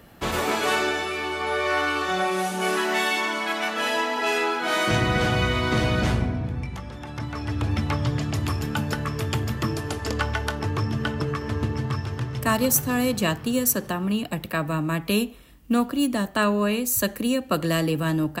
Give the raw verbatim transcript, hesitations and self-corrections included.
કાર્યસ્થળે જાતીય સતામણી અટકાવવા માટે નોકરીદાતાઓએ સક્રિય પગલાં લેવાનો